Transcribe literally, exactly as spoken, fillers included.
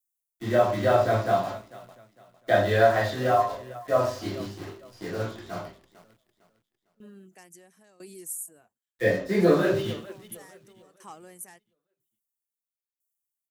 比较比较相像吧，感觉还是要要写一写，写到纸上面。嗯，感觉很有意思。对这个问题，再多讨论一下。